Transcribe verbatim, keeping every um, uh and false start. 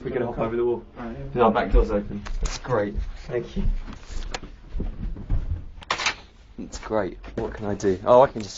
We can hop over the wall. Right, yeah. No, our back door's open. That's great. Thank you. It's great. What can I do? Oh, I can just